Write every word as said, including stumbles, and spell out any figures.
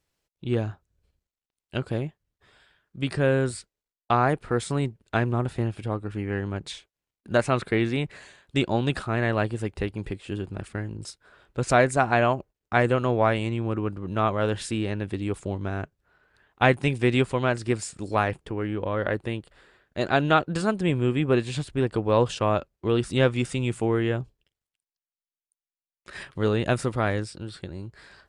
Yeah. Okay. Because I personally, I'm not a fan of photography very much. That sounds crazy. The only kind I like is like taking pictures with my friends. Besides that, I don't I don't know why anyone would not rather see it in a video format. I think video formats gives life to where you are. I think, and I'm not. It doesn't have to be a movie, but it just has to be like a well shot. Really, yeah. Have you seen Euphoria? Really? I'm surprised. I'm just kidding.